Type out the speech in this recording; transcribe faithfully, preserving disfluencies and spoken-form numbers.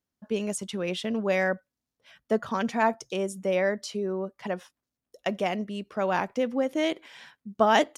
being a situation where the contract is there to kind of, again, be proactive with it, but